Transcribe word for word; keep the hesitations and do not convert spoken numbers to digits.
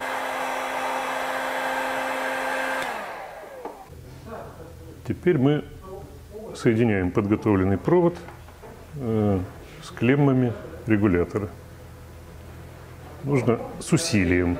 Теперь мы соединяем подготовленный провод э, с клеммами регулятора. Нужно с усилием